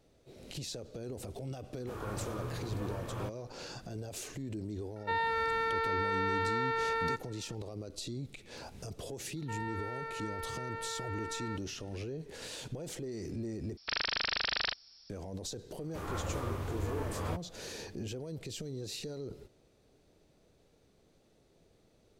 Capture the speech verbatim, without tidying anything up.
qui s'appelle, enfin qu'on appelle encore une fois la crise migratoire, un afflux de migrants totalement inédit, des conditions dramatiques, un profil du migrant qui est en train, semble-t-il, de changer. Bref, les... les, les... Dans cette première question que vaut la France, j'aimerais une question initiale